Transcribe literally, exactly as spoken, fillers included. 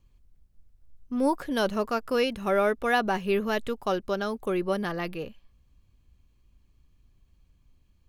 মুখ নঢকাকৈ ধৰৰ পৰা বাহিৰ হোৱাটো কল্পনাও কৰিব নালাগে।